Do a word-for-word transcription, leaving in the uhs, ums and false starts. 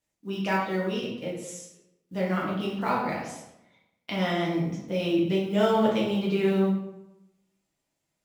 week after week. It's they're not making progress, and they they know what they need to do